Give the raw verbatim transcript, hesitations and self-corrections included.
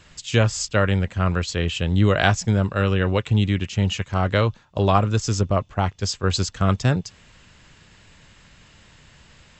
just starting the conversation. You were asking them earlier, what can you do to change Chicago? A lot of this is about practice versus content.